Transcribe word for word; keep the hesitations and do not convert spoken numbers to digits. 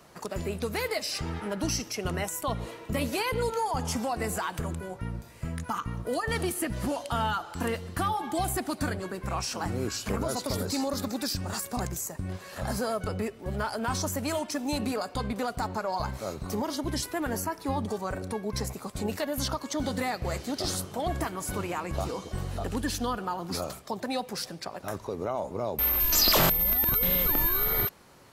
Ako da te i dovedeš na Dušićino mesto da jednu noć vode zadrugu, pa one bi se kao bose po trnju bi prošle. Evo, zato što ti moraš da budeš, raspale bi se. Našla se vila u čem nije bila, to bi bila ta parola. Ti moraš da budeš spreman na svaki odgovor tog učesnika, ti nikad ne znaš kako će on da odreaguje. Ti hoćeš spontanost u realitiju, da budeš normalan, spontan i opušten čovek. Tako je, bravo, bravo.